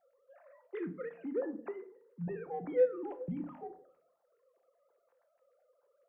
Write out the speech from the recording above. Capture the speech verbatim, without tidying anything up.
El presidente del gobierno dijo: